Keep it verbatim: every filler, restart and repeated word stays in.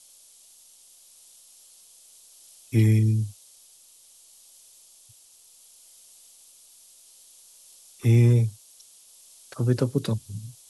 へえ、へえ、食べたことある。